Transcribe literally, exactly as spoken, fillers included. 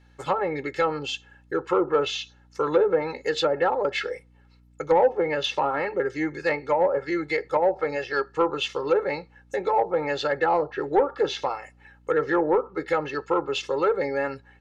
If hunting becomes your purpose for living, it's idolatry. Golfing is fine, but if you think golf, if you get golfing as your purpose for living, then golfing is idolatry. Work is fine, but if your work becomes your purpose for living, then